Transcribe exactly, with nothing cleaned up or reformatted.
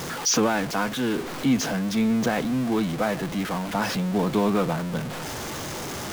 此外，杂志亦曾经在英国以外的地方发行过多个版本。